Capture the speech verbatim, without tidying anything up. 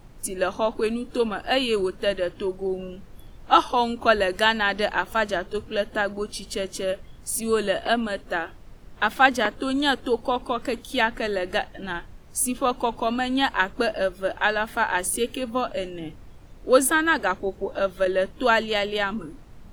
si le xɔ ƒe nutome eye wòte ɖe togo ŋu. Exɔ ŋkɔ le Ghana ɖe afadzato kple tagbo tsitsetse siwo le eme ta. Afadzato nye to kɔkɔ kekeake le Ghana si ƒe kɔkɔme nye akpe eve alafa asieke vɔ ene. Wozãna gaƒoƒo eve le toa lialia me.